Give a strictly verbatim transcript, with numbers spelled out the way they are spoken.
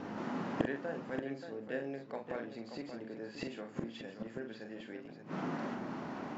The data and findings were then compiled using six indicators, each of which has different percentage weighting.